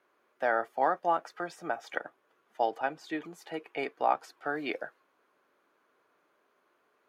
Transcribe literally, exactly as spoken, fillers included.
There are four blocks per semester. Full-time students take eight blocks per year.